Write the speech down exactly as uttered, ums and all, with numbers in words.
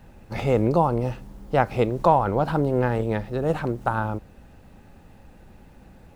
เห็นก่อนไงอยากเห็นก่อนว่าทำยังไงไงจะได้ทำตาม